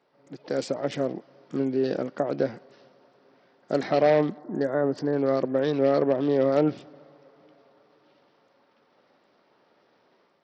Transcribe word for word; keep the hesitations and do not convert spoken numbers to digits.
التاسع عشر من ذي القعدة الحرام لعام اثنين وأربعين وأربعمائة وألف